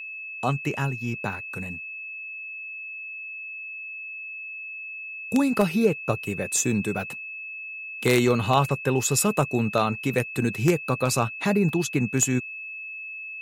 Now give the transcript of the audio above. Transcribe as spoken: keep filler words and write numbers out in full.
Antti L J Pääkkönen. Kuinka hiekkakivet syntyvät? Keijon haastattelussa Satakuntaan kivettynyt hiekkakasa hädin tuskin pysyy